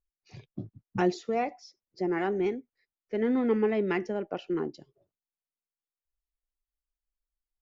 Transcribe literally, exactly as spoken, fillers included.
Els suecs, generalment, tenen una mala imatge del personatge.